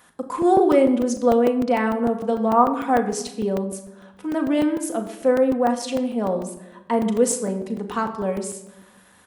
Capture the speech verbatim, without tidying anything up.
A cool wind was blowing down over the long harvest fields from the rims of furry western hills and whistling through the poplars.